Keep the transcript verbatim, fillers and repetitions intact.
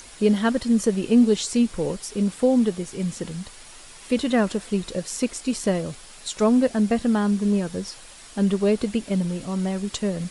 the inhabitants of the English seaports, informed of this incident, fitted out a fleet of sixty sail, stronger and better manned than the others, and awaited the enemy on their return.